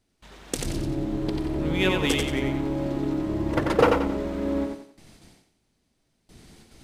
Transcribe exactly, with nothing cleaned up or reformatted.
We are leaving.